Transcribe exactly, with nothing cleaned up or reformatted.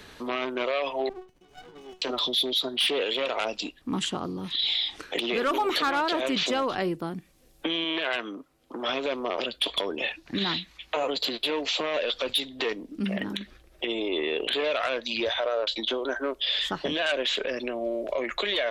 ما نراه خصوصا شيء غير عادي ما شاء الله، برغم حرارة الجو أيضا. نعم، هذا ما أردت قوله. نعم، حرارة الجو فائقة جدا. نعم. غير عادية حرارة الجو. نحن صحيح. نعرف أنه أو الكل يعرف